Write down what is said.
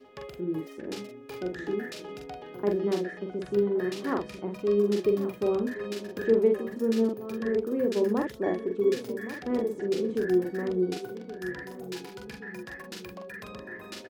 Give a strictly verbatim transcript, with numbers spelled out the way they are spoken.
Please, sir, said she. I did not expect to see you in my house after you had been informed that your visits were no longer agreeable, much less that you would seek a clandestine interview with my niece.